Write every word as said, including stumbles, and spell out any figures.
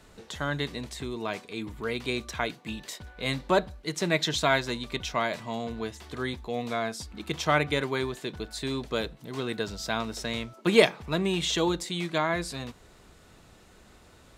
turned it into like a reggae type beat, and but it's an exercise that you could try at home with three congas. You could try to get away with it with two, but it really doesn't sound the same. But yeah, let me show it to you guys. And